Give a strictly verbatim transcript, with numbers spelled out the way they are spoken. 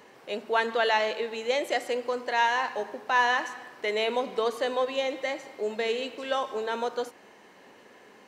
En cuanto a las evidencias encontradas ocupadas, tenemos doce movientes, un vehículo, una motocicleta,